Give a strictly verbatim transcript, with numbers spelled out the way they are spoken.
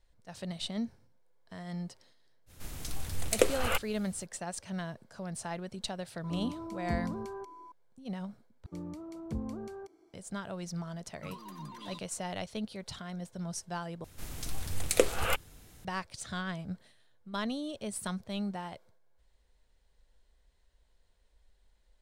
definition. And I feel like freedom and success kind of coincide with each other for me, where, you know, it's not always monetary. Like I said, I think your time is the most valuable. Back time. Money is something that